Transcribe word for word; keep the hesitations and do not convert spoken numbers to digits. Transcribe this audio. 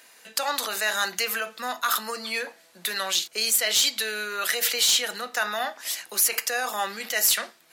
tendre vers un développement harmonieux de Nangis. Et il s'agit de réfléchir notamment au secteur en mutation,